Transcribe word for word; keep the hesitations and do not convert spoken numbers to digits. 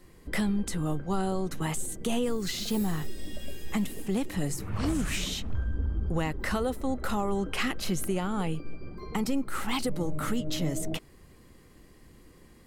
Come to a world where scales shimmer and flippers whoosh, where colourful coral catches the eye and incredible creatures